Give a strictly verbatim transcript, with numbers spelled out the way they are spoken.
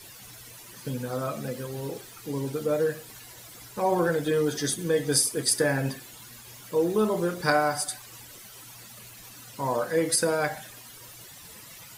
clean that up, make it a little, a little bit better. All we're going to do is just make this extend a little bit past our egg sac.